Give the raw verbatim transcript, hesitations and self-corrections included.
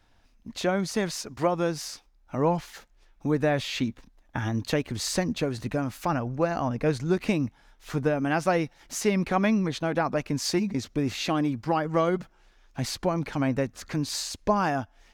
Joseph's brothers are off with their sheep, and Jacob sent Joseph to go and find out where are they. He goes looking for them, and as they see him coming, which no doubt they can see, he's with his shiny bright robe, they spot him coming. They conspire